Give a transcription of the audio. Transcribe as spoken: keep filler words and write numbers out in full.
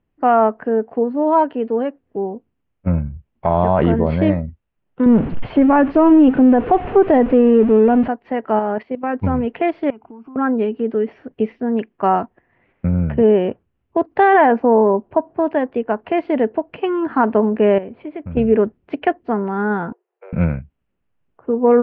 그러니까 그 고소하기도 했고 음. 아, 약간 시, 이번에? 음, 시발점이 근데 퍼프데디 논란 자체가 음, 시발점이 캐시에 고소란 얘기도 있, 있으니까 음, 그 호텔에서 퍼프데디가 캐시를 폭행하던 게 음, 씨씨티비로 찍혔잖아. 음. 그걸로